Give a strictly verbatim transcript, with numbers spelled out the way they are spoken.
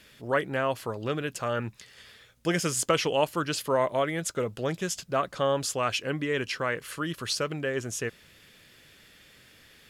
right now for a limited time. Blinkist has a special offer just for our audience. Go to Blinkist dot com slash N B A to try it free for seven days and save